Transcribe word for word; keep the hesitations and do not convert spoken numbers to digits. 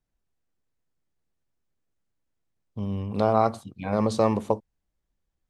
مم، لا انا عكس، يعني انا مثلا بفكر